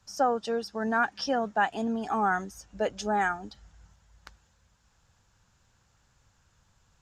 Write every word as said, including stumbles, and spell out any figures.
soldiers were not killed by enemy arms, but drowned.